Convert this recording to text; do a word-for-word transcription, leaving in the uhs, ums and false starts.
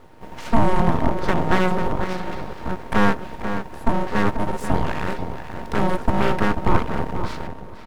พอหันมาดูแล้วก็ส่งภาพไปเสียตอนนี้คุณแม่ก็ปล่อย